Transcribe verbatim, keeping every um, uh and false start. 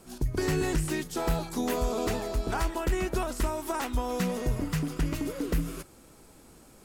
Bilisi choku na money go solve am.